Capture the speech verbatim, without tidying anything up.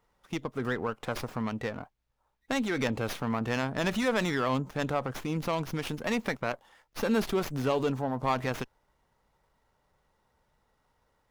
Keep up the great work, Tessa from Montana. Thank you again, Tessa from Montana. And if you have any of your own Fan Topics theme song submissions, anything like that, send this to us at Zelda Informer Podcast.